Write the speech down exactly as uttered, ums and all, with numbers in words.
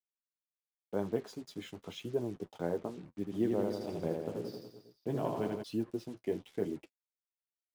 Beim Wechsel zwischen verschiedenen Betreibern wird jeweils ein weiteres, wenn auch reduziertes Entgelt fällig.